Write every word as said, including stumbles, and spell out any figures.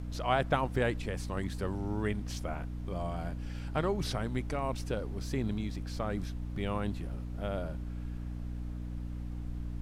So I had that on V H S and I used to rinse that. Like, and also in regards to well, seeing the music saves behind you, uh,